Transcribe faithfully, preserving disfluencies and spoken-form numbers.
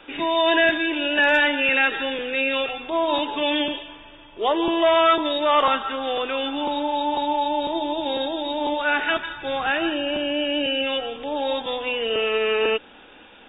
يحلفون بالله لكم ليرضوكم والله ورسوله أحق أن